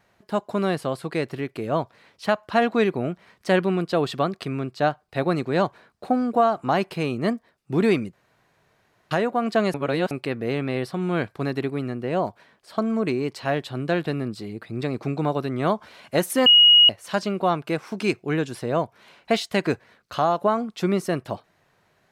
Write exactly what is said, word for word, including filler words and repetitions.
터 코너에서 소개해드릴게요. 샵 팔구일공, 짧은 문자 오십 원, 긴 문자 백 원이고요. 콩과 마이케이는 무료입니다. 가요광장에서 여러분께 매일매일 선물 보내드리고 있는데요. 선물이 잘 전달됐는지 굉장히 궁금하거든요. 에스엔에스에 사진과 함께 후기 올려주세요. 해시태그 가광주민센터,